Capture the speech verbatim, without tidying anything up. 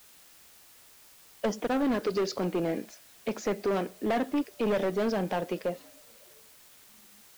Es troben a tots els continents, exceptuant l'Àrtic i les regions antàrtiques.